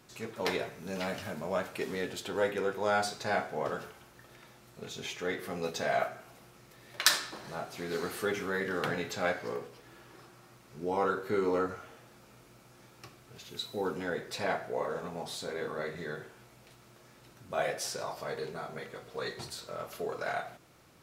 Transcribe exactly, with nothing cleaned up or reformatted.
Oh yeah, and then I had my wife get me just a regular glass of tap water. This is straight from the tap, not through the refrigerator or any type of water cooler. It's just ordinary tap water, and I'm going to set it right here by itself. I did not make a plate uh, for that.